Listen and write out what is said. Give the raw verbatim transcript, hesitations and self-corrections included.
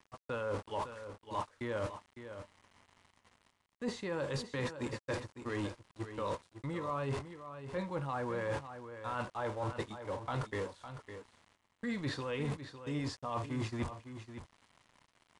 the block, block here. here. This year is basically a set of three. You've got Mirai, Penguin Highway, and I Want to Eat Your Pancreas. Previously, these have usually